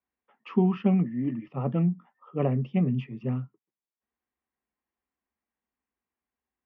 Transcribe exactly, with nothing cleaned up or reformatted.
出生于吕伐登，荷兰天文学家。